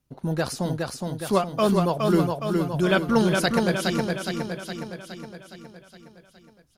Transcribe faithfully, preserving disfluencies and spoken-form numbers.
Mon garçon, mon garçon, sois homme mort bleu, de l'aplomb, sa